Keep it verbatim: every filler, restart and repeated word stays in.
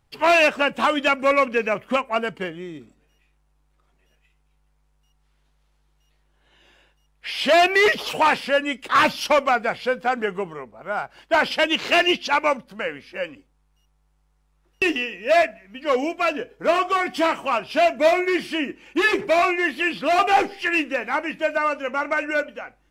წყო ეხლა თავიდან ბოლომდე და თქვენ ყველაფერი შენი სხვა შენი კაცობა და შენთან მეგობრობა რა და შენი ხელის ჩამომთმევი შენი ე ბიჭო უპადე როგორ ჩახვალ შენ ბოლნისში იქ ბოლნისის ლომებს შრიდნენ ამის დედავადრე მარმაჟუებიდან